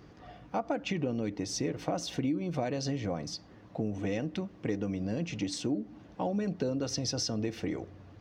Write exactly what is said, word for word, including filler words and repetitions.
A partir do anoitecer, faz frio em várias regiões, com o vento predominante de sul, aumentando a sensação de frio.